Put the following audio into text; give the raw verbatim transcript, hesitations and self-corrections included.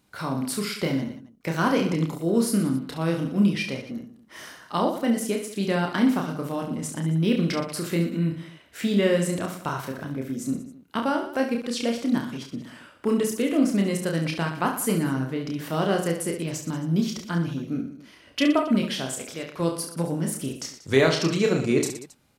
kaum zu stemmen. Gerade in den großen und teuren Unistädten. Auch wenn es jetzt wieder einfacher geworden ist, einen Nebenjob zu finden. Viele sind auf BAföG angewiesen. Aber da gibt es schlechte Nachrichten. Bundesbildungsministerin Stark-Watzinger will die Fördersätze erstmal nicht anheben. Jim Bob Nikschas erklärt kurz, worum es geht. Wer studieren geht,